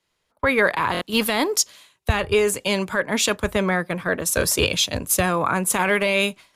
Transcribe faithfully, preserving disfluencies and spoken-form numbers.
where you're at event that is in partnership with the American Heart Association. So on Saturday,